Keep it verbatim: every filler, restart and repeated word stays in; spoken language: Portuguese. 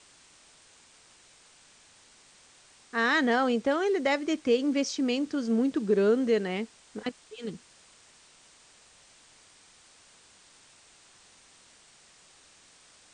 Ah, não, então ele deve de ter investimentos muito grandes, né? Imagina.